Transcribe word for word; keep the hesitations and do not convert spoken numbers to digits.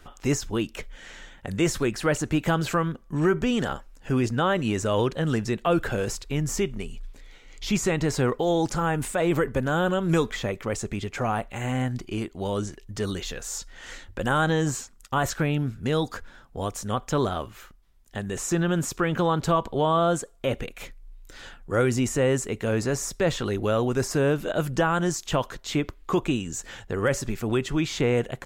this week. And this week's recipe comes from Rubina, who is nine years old and lives in Oakhurst in Sydney. She sent us her all-time favourite banana milkshake recipe to try, and it was delicious. Bananas, ice cream, milk, what's not to love? And the cinnamon sprinkle on top was epic. Rosie says it goes especially well with a serve of Dana's choc chip cookies, the recipe for which we shared a